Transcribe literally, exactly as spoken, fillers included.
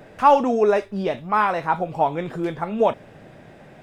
เข้าดูละเอียดมากเลยครับผมขอเงินคืนทั้งหมด